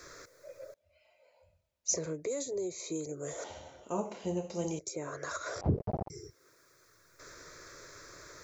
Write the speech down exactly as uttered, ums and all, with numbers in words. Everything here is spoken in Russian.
зарубежные фильмы об инопланетянах